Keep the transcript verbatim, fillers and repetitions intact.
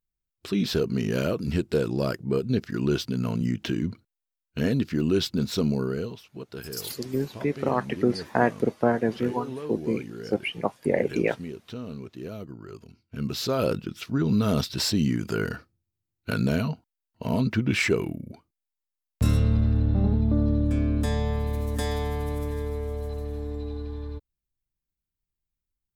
Please help me out and hit that like button if you're listening on YouTube. And if you're listening somewhere else, what the hell? The newspaper articles had prepared everyone for the exception of the idea. It helps me a ton with the algorithm. And besides, it's real nice to see you there. And now, on to the show.